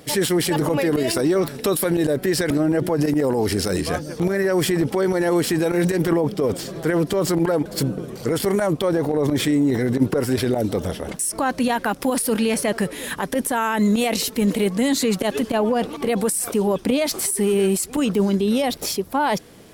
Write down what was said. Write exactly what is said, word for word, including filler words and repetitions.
Și ușit de copilul ăsta. Eu, tot familia Pisăr, nu ne pot de eu la ușit aici. Mâine a ușit de poi, mâine a ușit de noi, dăm pe loc tot. Trebuie tot să umblăm, să răsturnăm tot de acolo, și nicări, din părțile și lani, tot așa. Scoată ea ca posturile astea, că atâția ani mergi printre dânsi și de atâtea ori trebuie să te oprești, să-i spui de unde ești și faci.